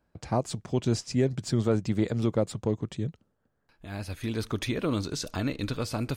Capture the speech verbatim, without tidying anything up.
Katar zu protestieren, beziehungsweise die W M sogar zu boykottieren? Ja, es ist ja viel diskutiert und es ist eine interessante